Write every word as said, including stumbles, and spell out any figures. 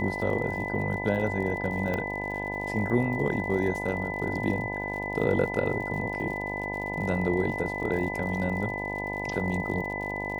gustaba, así como mi plan era salir a caminar sin rumbo y podía estarme pues bien toda la tarde como que dando vueltas por ahí caminando, y también como